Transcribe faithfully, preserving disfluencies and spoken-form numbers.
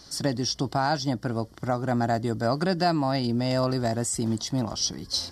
središtu pažnje prvog programa Radio Beograda. Moje ime je Olivera Simić-Milošević.